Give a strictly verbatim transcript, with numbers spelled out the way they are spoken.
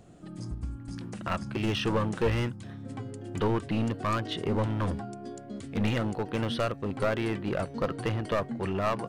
आपके लिए शुभ अंक हैं दो, तीन, पाँच एवं नौ। इन्हीं अंकों के अनुसार कोई कार्य यदि आप करते हैं तो आपको लाभ